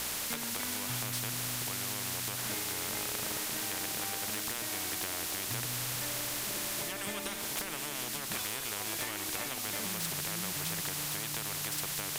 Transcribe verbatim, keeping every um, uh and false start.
أكبر هو حاصل، واللي هو الموضوع حق يعني الريبراندنج بتاع تويتر. يعني هو ده فعلا هو موضوع كبير، لأنه طبعا بيتعلق بإيلون ماسك وبيتعلق بشركة تويتر والقصة بتاعته